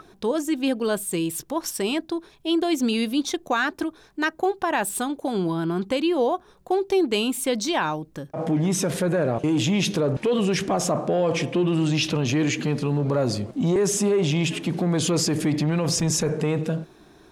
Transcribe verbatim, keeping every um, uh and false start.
quatorze vírgula seis por cento em dois mil e vinte e quatro, na comparação com o ano anterior, com tendência de alta. A Polícia Federal registra todos os passaportes, todos os estrangeiros que entram no Brasil. E esse registro, que começou a ser feito em mil novecentos e setenta,